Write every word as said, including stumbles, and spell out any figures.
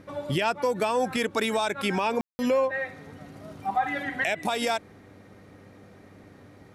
या तो गांव के परिवार की मांग मान लो, एफ आई आर